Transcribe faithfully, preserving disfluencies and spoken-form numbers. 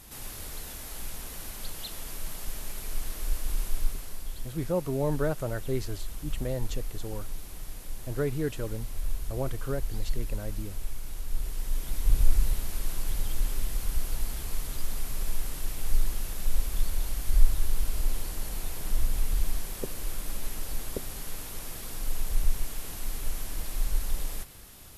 As we felt the warm breath on our faces, each man checked his oar. And right here, children, I want to correct a mistaken idea.